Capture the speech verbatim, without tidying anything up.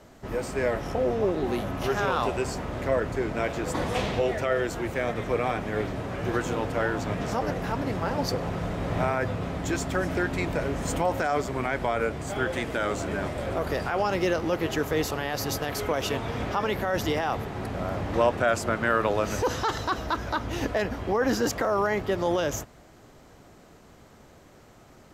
Yes, they are. Holy original cow. To this car too, not just old tires we found to put on. They're the original tires on this how car. Many, how many miles are on it? Uh, just turned thirteen thousand. It's twelve thousand when I bought it. It's thirteen thousand now. Okay, I want to get a look at your face when I ask this next question. How many cars do you have? Uh, well past my marital limit. And where does this car rank in the list?